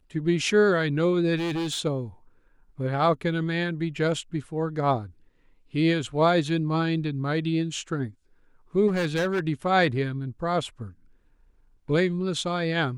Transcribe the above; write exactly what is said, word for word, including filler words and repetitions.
To be sure, I know that it is so. But how can a man be just before God? He is wise in mind and mighty in strength. Who has ever defied him and prospered? Blameless I am,